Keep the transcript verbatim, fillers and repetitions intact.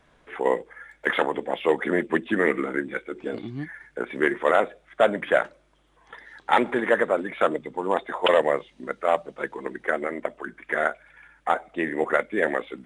έξω από το Πασόκ, είναι υποκείμενο δηλαδή μιας τέτοιας mm-hmm. συμπεριφοράς, φτάνει πια. Αν τελικά καταλήξαμε το πρόβλημα στη χώρα μας μετά από τα οικονομικά να είναι τα πολιτικά, α, και η δημοκρατία μας